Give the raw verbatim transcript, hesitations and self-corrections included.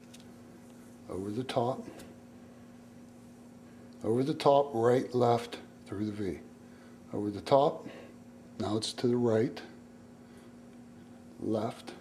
over the top, over the top, right, left, through the V. Over the top, now it's to the right, left,